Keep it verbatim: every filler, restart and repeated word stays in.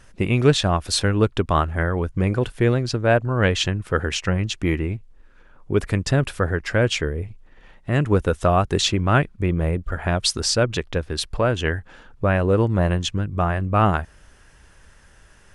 The English officer looked upon her with mingled feelings of admiration for her strange beauty, with contempt for her treachery, and with the thought that she might be made perhaps the subject of his pleasure by a little management by and by.